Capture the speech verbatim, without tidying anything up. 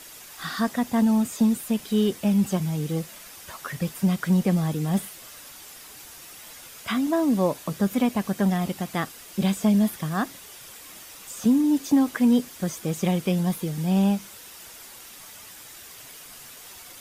母方の親戚縁者がいる特別な国でもあります。台湾を訪れたことがある方いらっしゃいますか？親日の国として知られていますよね。